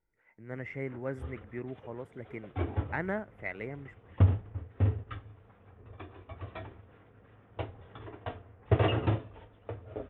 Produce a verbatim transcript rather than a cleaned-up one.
ان انا شايل وزن كبير وخلاص، لكن انا فعليا مش